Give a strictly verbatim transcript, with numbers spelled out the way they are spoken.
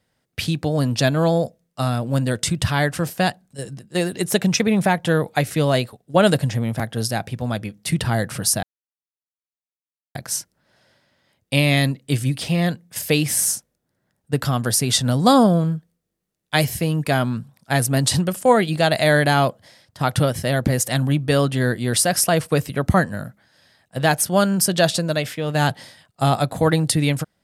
people in general, uh, when they're too tired for F E T, it's a contributing factor. I feel like one of the contributing factors is that people might be too tired for sex. And if you can't face the conversation alone, I think, um, as mentioned before, you got to air it out, talk to a therapist, and rebuild your your sex life with your partner. That's one suggestion that I feel that, uh, according to the information